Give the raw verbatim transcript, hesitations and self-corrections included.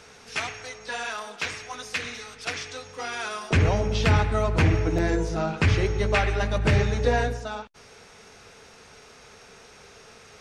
Drop it down, just wanna see you touch the ground. Don't be shy, girl, go bonanza. Shake your body like a belly dancer.